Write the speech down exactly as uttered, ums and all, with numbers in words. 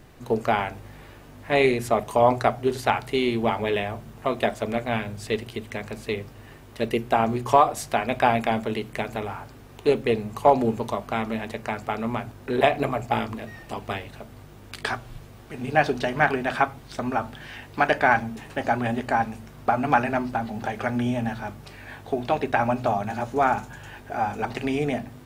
โครงการให้สอดคล้องกับยุทธศาสตร์ที่วางไว้แล้วนอกจากสำนักงานเศรษฐกิจการเกษตรจะติดตามวิเคราะห์สถานการณ์การผลิตการตลาดเพื่อเป็นข้อมูลประกอบการบริหารจัดการปาล์มน้ำมันและน้ำมันปาล์มเนี่ยต่อไปครับครับเป็นที่น่าสนใจมากเลยนะครับสำหรับมาตรการในการบริหารจัดการปาล์มน้ำมันและน้ำมันปาล์มของไทยครั้งนี้นะครับคงต้องติดตามกันต่อนะครับว่าหลังจากนี้เนี่ย